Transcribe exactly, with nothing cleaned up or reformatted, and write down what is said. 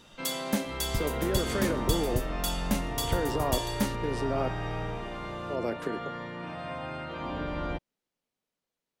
So being afraid of Google, turns out, is not all that critical.